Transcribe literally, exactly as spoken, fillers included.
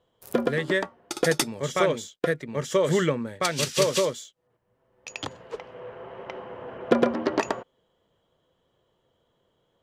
Λέγε. Έτοιμος. Ορθός. Έτοιμος. Ορθός. Βούλομαι. Πάνω. Ορθός. Ορθός.